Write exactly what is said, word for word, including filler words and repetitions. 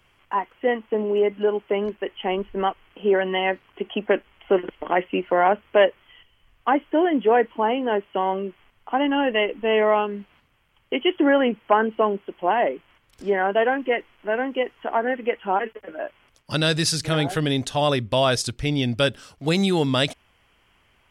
accents and weird little things that change them up here and there to keep it sort of spicy for us. But I still enjoy playing those songs. I don't know, they, they're um, they're just really fun songs to play. You know, they don't get, they don't get, I never get tired of it. I know this is coming you know? from an entirely biased opinion, but when you were making